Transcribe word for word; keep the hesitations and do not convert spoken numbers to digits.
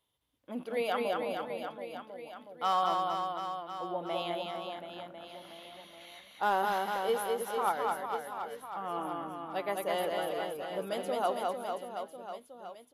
And three, I'm a woman. Um, a woman. Uh, it's, it's hard. Um, like I said, like, the mental health, health, health, health, health, health,